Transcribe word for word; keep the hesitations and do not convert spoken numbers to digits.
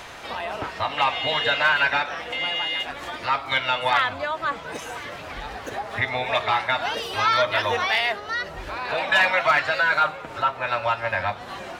สำหรับผู้ชนะนะครับรับเงินรางวัลที่มุมระฆังครับมุมรถนรกมุมแดงเป็นฝ่ายชนะครับรับเงินรางวัลไปไหนครับ